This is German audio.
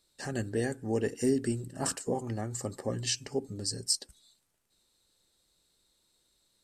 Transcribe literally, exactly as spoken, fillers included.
Tannenberg wurde Elbing acht Wochen lang von polnischen Truppen besetzt.